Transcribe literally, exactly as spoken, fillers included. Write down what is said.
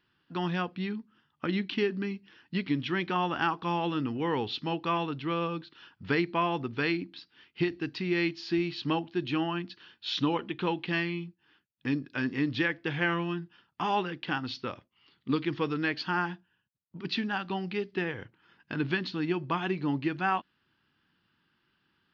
gonna help you? Are you kidding me? You can drink all the alcohol in the world, smoke all the drugs, vape all the vapes, hit the T H C, smoke the joints, snort the cocaine, and, and inject the heroin, all that kind of stuff. Looking for the next high, but you're not going to get there. And eventually your body going to give out.